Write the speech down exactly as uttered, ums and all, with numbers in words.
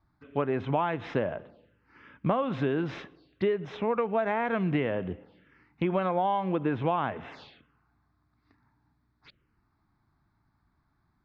what his wife said. Moses did sort of what Adam did. He went along with his wife.